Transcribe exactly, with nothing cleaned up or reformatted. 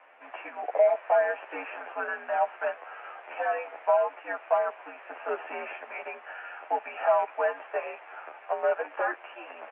To all fire stations with an announcement. County Volunteer Fire Police Association meeting will be held Wednesday, eleven thirteen.